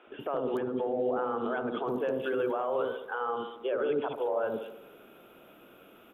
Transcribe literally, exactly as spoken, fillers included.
started to win the ball um, around the contest really well. And, um, yeah, really capitalised.